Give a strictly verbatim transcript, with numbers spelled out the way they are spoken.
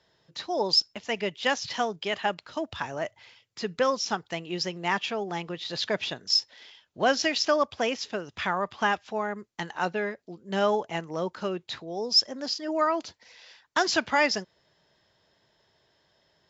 tools if they could just tell GitHub Copilot to build something using natural language descriptions. Was there still a place for the Power Platform and other no and low code tools in this new world? Unsurprisingly,